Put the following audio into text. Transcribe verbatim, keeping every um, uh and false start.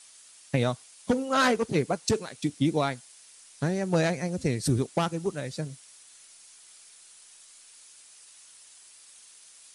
Thấy không? Không ai có thể bắt chước lại chữ ký của anh. Đấy, em mời anh anh có thể sử dụng qua cái bút này xem.